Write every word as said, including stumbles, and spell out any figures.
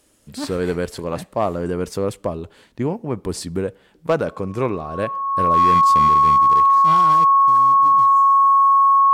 Se avete perso con la spalla, avete perso con la spalla. Dico, ma come è possibile? Vado a controllare, era la Juventus under ventitré. Ah, ecco.